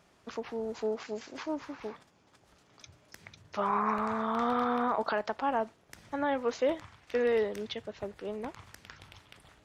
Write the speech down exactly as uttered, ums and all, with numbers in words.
Fu, fu, fu, fu, fu, fu, fu. Pá, o cara tá parado. Ah, não, é você? Eu não tinha passado por ele, não?